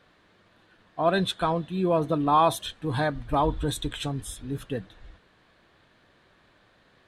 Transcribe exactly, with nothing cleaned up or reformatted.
Orange County was the last to have drought restrictions lifted.